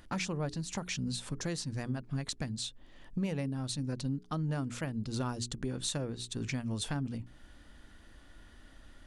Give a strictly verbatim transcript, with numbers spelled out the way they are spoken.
I shall write instructions for tracing them at my expense, merely announcing that an unknown friend desires to be of service to the General's family.